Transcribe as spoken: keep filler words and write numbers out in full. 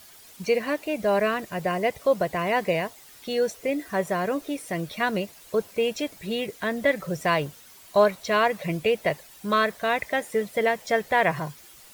जिरह के दौरान अदालत को बताया गया कि उस दिन हजारों की संख्या में उत्तेजित भीड़ अंदर घुस आई और चार घंटे तक मारकाट का सिलसिला चलता रहा।